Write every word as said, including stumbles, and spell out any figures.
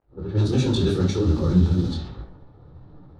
But the transmission to different children are independent.